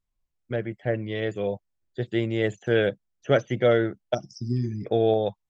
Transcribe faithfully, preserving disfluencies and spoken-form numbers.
maybe ten years or fifteen years to to actually go back to uni or